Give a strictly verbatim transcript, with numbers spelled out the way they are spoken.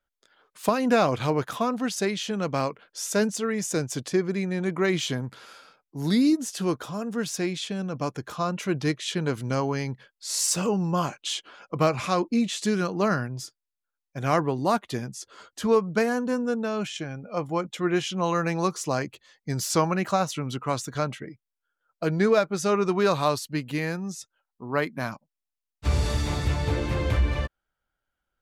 Find out how a conversation about sensory sensitivity and integration leads to a conversation about the contradiction of knowing so much about how each student learns and our reluctance to abandon the notion of what traditional learning looks like in so many classrooms across the country. A new episode of The Wheelhouse begins right now.